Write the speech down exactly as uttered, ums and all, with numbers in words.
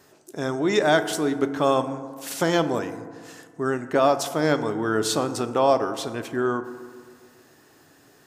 And we actually become family. We're in God's family. We're his sons and daughters. And if you're